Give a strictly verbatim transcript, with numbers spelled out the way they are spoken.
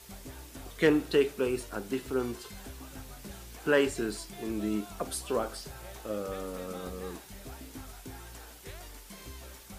can take place at different places in the abstract uh,